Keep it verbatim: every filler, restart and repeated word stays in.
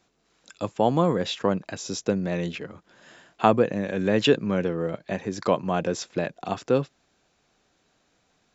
a former restaurant assistant manager harboured an alleged murderer at his godmother's flat after